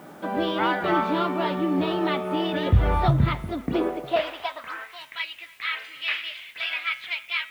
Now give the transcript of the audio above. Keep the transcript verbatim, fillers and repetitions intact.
With it, them genre, you name I did it. So hot, sophisticated.